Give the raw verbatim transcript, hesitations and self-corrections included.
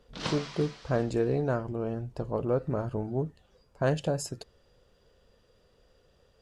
چون دو پنجرهی نقل و انتقالات محروم بود، پنج تا از ستونها